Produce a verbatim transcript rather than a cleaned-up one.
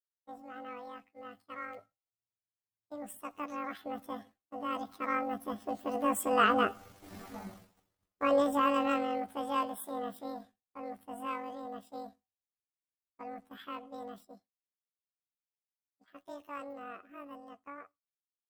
يجمعنا وإياكم مع الكرام في مستقر رحمته ودار كرامته في الفردوس الأعلى، وأن يجعلنا من المتجالسين فيه والمتزاورين فيه والمتحابين فيه. الحقيقة أن هذا اللقاء